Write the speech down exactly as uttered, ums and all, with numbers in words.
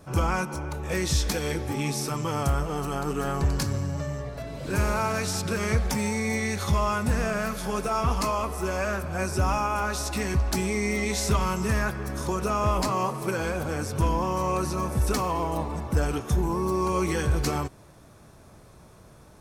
بعد عشق بی ثمرم، عشق بی خانه خدا حافظ، عشق بی شانه خدا حافظ، باز افتاد در کوی غم.